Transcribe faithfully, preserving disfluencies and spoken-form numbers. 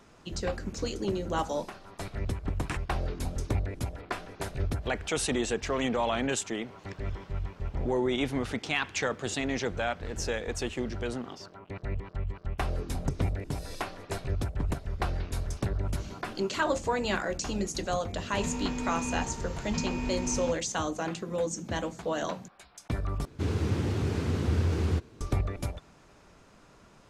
to a completely new level. Electricity is a trillion dollar industry where we, even if we capture a percentage of that, it's a, it's a huge business. In California, our team has developed a high-speed process for printing thin solar cells onto rolls of metal foil.